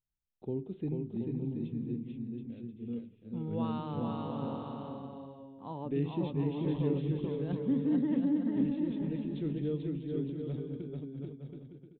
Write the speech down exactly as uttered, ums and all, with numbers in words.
Korku senin zihnin içindeymiş. Wow. Abi beş yaşındaki çocuğa beş yaşındaki çocuğa